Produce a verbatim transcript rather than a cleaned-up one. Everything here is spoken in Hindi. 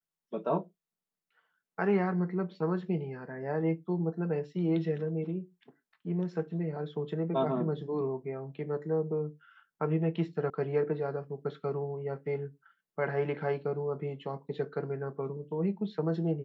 बताओ। अरे यार मतलब समझ में नहीं आ रहा यार। एक तो मतलब ऐसी एज है ना मेरी कि मैं सच में यार सोचने पे हाँ काफी हाँ। मजबूर हो गया हूँ कि मतलब अभी मैं किस तरह करियर पे ज्यादा फोकस करूँ या फिर पढ़ाई लिखाई करूँ, अभी जॉब के चक्कर में ना पड़ूं। तो वही कुछ समझ में नहीं